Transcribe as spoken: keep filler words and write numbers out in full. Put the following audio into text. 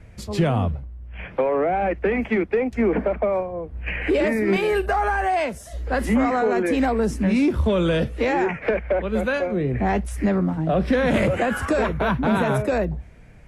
job. All right, thank you, thank you. Yes, mil dólares. That's for all our Latino listeners. Híjole. Yeah. What does that mean? That's, never mind. Okay. That's good. That means that's good.